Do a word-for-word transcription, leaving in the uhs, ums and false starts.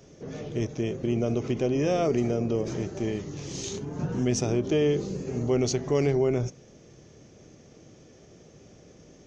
este, brindando hospitalidad, brindando este, mesas de té, buenos escones, buenas